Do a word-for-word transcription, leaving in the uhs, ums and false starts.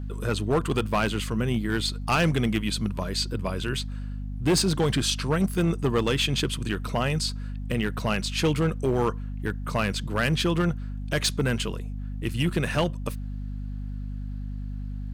has worked with advisors for many years, I'm going to give you some advice, advisors. This is going to strengthen the relationships with your clients and your clients' children or your clients' grandchildren exponentially. If you can help